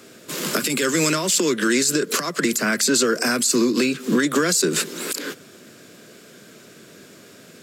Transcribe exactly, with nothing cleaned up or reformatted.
I think everyone also agrees that property taxes are absolutely regressive.